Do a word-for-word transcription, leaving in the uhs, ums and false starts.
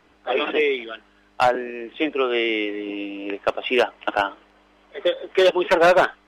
¿A dónde iban? Al centro de, de discapacidad, acá. ¿Queda muy cerca de acá?